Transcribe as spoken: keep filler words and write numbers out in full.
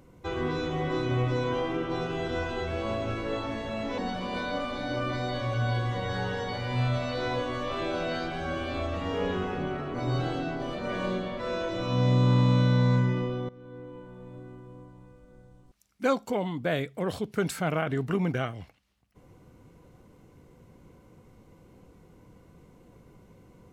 Welkom bij Orgelpunt van Radio Bloemendaal.